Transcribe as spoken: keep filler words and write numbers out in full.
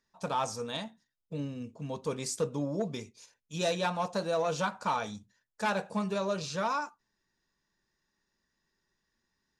atrasa, né? Com, com o motorista do Uber, e aí a nota dela já cai. Cara, quando ela já